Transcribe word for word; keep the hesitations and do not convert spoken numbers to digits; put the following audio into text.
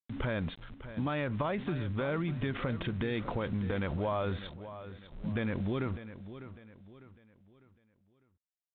Pence. My advice is very different today, Quentin, than it was, than it would have